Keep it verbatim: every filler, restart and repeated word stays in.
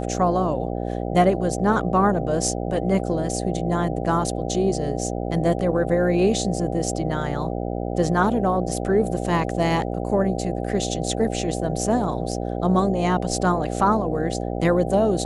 Trullo, that it was not Barnabas but Nicholas who denied the gospel Jesus, and that there were variations of this denial, does not at all disprove the fact that, according to the Christian scriptures themselves, among the apostolic followers there were those